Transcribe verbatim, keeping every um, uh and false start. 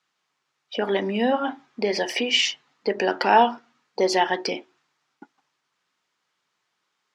Sur les murs, des affiches, des placards, des arrêtés.